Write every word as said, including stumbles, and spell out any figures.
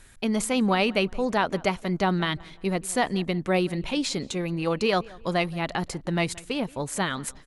In the same way, they pulled out the deaf and dumb man, who had certainly been brave and patient during the ordeal, although he had uttered the most fearful sounds.